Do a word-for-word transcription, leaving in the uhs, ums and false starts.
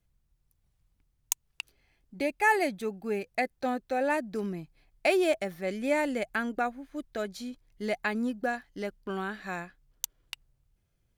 Ɖeka le dzogoe etɔ̃ tɔ la dome eye evelia le aŋgbaƒuƒu tɔ dzi le anyigba le kplɔa xa.